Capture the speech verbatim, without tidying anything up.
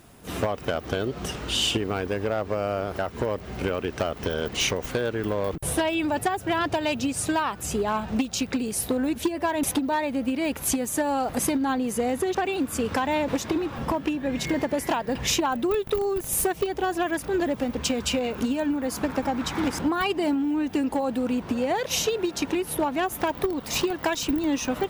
Foarte atent și mai degrabă acord prioritate șoferilor. Să învățați prin dată legislația biciclistului, fiecare schimbare de direcție să semnalizeze, părinții care își trimit copiii pe bicicletă pe stradă și adultul să fie tras la răspundere pentru ceea ce el nu respectă ca biciclist. Mai de mult în codul rutier și biciclistul avea statut și el ca și mine șofer